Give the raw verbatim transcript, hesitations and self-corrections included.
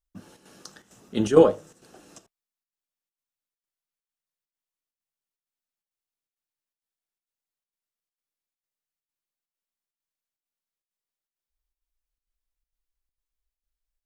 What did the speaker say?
Enjoy.